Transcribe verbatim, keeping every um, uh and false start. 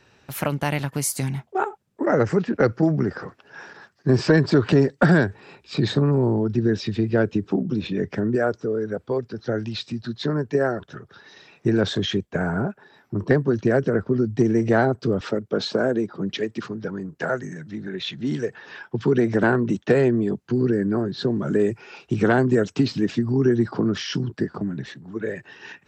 affrontare la questione? Ma guarda, forse dal pubblico, nel senso che si sono diversificati i pubblici, è cambiato il rapporto tra l'istituzione teatro e la società. Un tempo il teatro era quello delegato a far passare i concetti fondamentali del vivere civile, oppure i grandi temi, oppure no, insomma le, i grandi artisti, le figure riconosciute come le figure